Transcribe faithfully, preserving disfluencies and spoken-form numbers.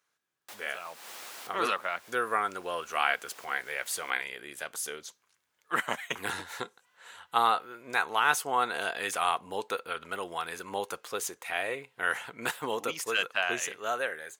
Yeah. So, it was okay. They're running the well dry at this point. They have so many of these episodes. Right. uh, that last one uh, is uh, multi. Or the middle one is multiplicité or multiplicité. Well, there it is.